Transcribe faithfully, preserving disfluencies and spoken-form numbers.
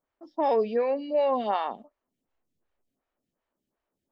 好幽默啊！